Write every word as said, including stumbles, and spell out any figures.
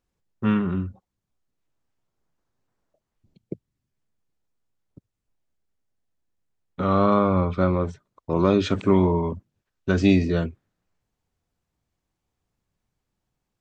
امم. اه، فاهم قصدك. والله شكله لذيذ يعني.